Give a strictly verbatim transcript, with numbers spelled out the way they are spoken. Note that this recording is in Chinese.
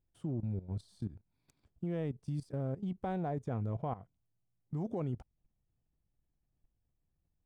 速模式。因为即呃一般来讲的话，如果你